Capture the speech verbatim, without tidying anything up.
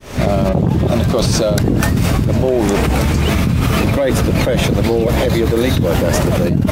Uh, and of course, uh, the more the, the greater the pressure, the more heavier the link work has to be.